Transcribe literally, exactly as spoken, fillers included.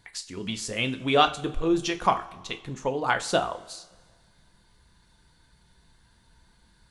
Next, you will be saying that we ought to depose Jekark and take control ourselves.